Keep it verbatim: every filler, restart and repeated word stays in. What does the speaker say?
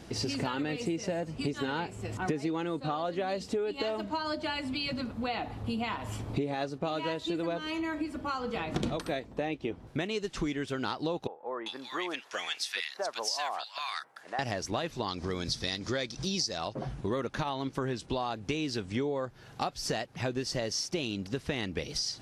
Racist He's comments, he said? He's, He's not? not? Does right? he want to apologize so to it, he though? He has apologized via the web. He has. He has apologized he has, through the web? He's a minor. He's apologized. Okay, thank you. Many of the tweeters are not local or even, or Bruins, even Bruins fans, but several, but several are. are. And that has lifelong Bruins fan Greg Ezel, who wrote a column for his blog Days of Yore, upset how this has stained the fan base.